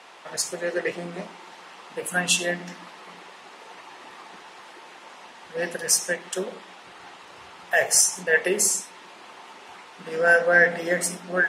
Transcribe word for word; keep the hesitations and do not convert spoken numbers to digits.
हम इसको जैसे लिखेंगे differentiate with respect to x, that is dy by dx equal